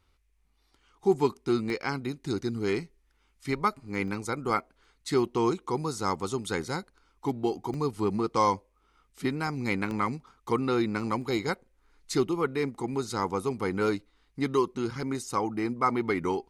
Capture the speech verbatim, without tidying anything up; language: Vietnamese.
Khu vực từ Nghệ An đến Thừa Thiên Huế, phía Bắc ngày nắng gián đoạn, chiều tối có mưa rào và dông rải rác, cục bộ có mưa vừa mưa to. Phía Nam ngày nắng nóng, có nơi nắng nóng gay gắt. Chiều tối và đêm có mưa rào và dông vài nơi, nhiệt độ từ hai mươi sáu đến ba mươi bảy độ,